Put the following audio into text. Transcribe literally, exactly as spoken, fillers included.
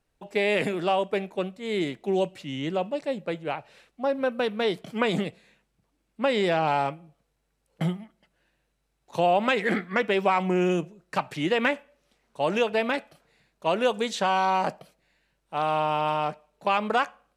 โอเคเราเป็นคนที่กลัวผีเราไม่ค่อยไปอยากไม่ไม่ไม่ไม่ไม่ไม่อ่าขอไม่ไม่ไปวางมือขับผีได้ไหมขอเลือกได้ไหมขอเลือกวิชาความรัก